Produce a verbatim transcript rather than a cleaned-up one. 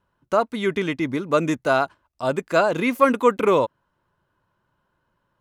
ತಪ್ utility bill ಬಂದಿತ್ತ ಅದ್ಕ refund ಕೊಟ್ರು.